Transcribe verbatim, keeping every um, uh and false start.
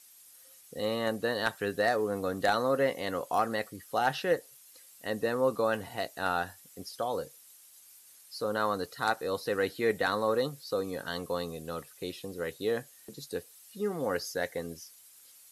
And then after that, we're going to go and download it, and it'll automatically flash it, and then we'll go and uh, install it. So now on the top, it'll say right here, downloading, so your ongoing notifications right here. Just a few more seconds,